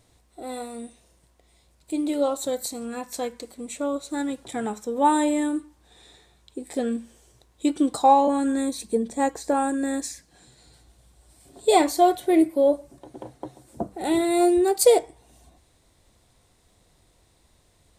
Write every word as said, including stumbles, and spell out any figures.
And you can do all sorts of things. That's like the control center. You can turn off the volume. You can you can call on this. You can text on this. Yeah, so it's pretty cool. And that's it.